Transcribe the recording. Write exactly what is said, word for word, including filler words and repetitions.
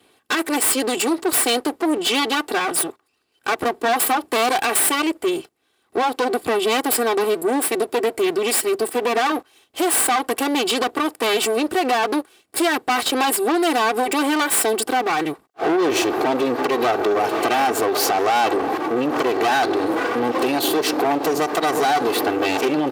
acrescido de um por cento por dia de atraso. A proposta altera a C L T. O autor do projeto, o senador Regufe, do P D T do Distrito Federal, ressalta que a medida protege o empregado, que é a parte mais vulnerável de uma relação de trabalho. Hoje, quando o empregador atrasa o salário, o empregado não tem as suas contas atrasadas também. Ele não